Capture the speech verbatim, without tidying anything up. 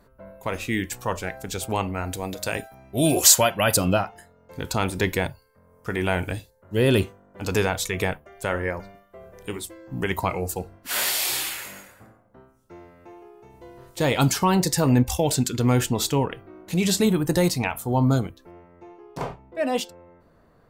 quite a huge project for just one man to undertake. Ooh, swipe right on that. And at times it did get pretty lonely. Really? And I did actually get very ill. It was really quite awful. Jay, I'm trying to tell an important and emotional story. Can you just leave it with the dating app for one moment? Finished.